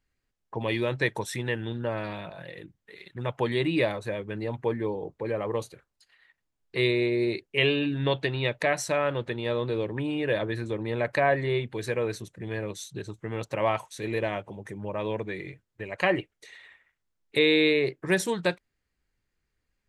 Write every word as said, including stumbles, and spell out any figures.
como ayudante de cocina en una, en, en una pollería, o sea, vendían pollo, pollo a la broster. Eh, él no tenía casa, no tenía dónde dormir, a veces dormía en la calle y pues era de sus primeros, de sus primeros trabajos. Él era como que morador de, de la calle. Eh, resulta